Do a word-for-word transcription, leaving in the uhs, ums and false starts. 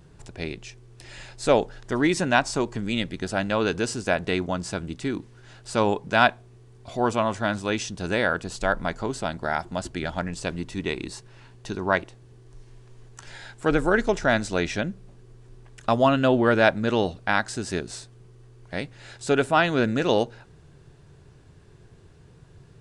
of the page. So the reason that's so convenient, because I know that this is at day one seventy-two. So that horizontal translation to there to start my cosine graph must be one hundred seventy-two days to the right. For the vertical translation, I want to know where that middle axis is. Okay? So to find where the middle,